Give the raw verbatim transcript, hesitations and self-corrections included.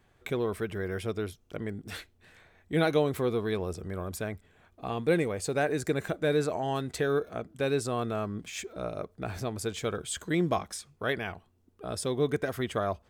killer refrigerator. So there's, I mean, you're not going for the realism. You know what I'm saying? Um, but anyway, so that is gonna that is on terror uh, that is on um sh- uh I almost said Shudder, Screambox right now. Uh, so go get that free trial.